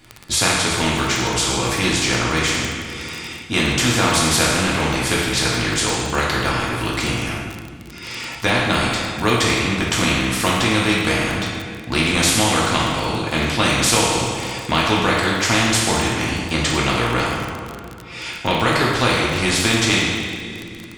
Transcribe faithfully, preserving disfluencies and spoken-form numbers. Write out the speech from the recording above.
saxophone virtuoso of his generation. In two thousand seven, at only fifty-seven years old, Brecker died of leukemia. That night, rotating between fronting a big band, leading a smaller combo, and playing solo, Michael Brecker transported me into another realm. While Brecker played his vintage